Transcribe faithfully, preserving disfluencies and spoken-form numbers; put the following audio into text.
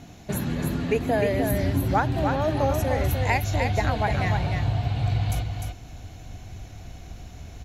Because, because Rock and Roller Coaster is actually down right now. Right now.